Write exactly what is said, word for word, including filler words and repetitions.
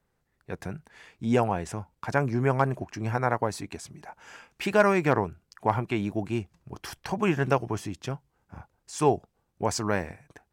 여튼 이 영화에서 가장 유명한 곡 중에 하나라고 할 수 있겠습니다. 피가로의 결혼과 함께 이 곡이 뭐 투톱을 이룬다고 볼 수 있죠. So was red.